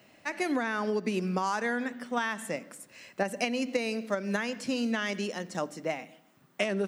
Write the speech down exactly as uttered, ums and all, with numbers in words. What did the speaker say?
Second round will be modern classics. That's anything from nineteen ninety until today. And the